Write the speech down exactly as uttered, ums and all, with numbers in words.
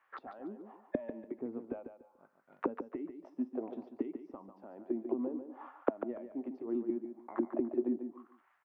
time, and because of that, that state system just takes some time to implement. Um, yeah, I think it's a really good, good thing to do.